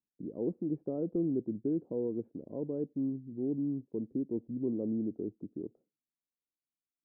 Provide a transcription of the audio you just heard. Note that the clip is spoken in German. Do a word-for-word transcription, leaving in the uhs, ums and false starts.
Die Außengestaltung mit den bildhauerischen Arbeiten wurden von Peter Simon Lamine durchgeführt.